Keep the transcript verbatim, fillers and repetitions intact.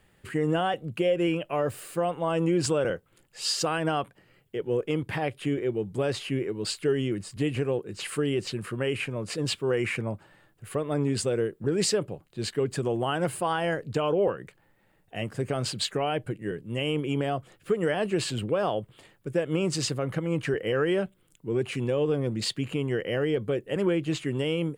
If you're not getting our Frontline newsletter, sign up. It will impact you. It will bless you. It will stir you. It's digital. It's free. It's informational. It's inspirational. The Frontline newsletter, really simple. Just go to the line of fire dot org and click on subscribe. Put your name, email, put in your address as well. What that means is if I'm coming into your area, we'll let you know that I'm going to be speaking in your area. But anyway, just your name,